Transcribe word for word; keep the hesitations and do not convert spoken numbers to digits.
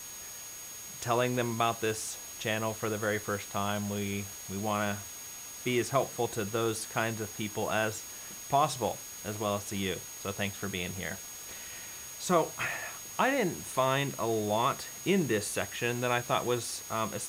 telling them about this channel for the very first time. We we want to be as helpful to those kinds of people as possible, as well as to you. So thanks for being here. So I didn't find a lot in this section that I thought was um,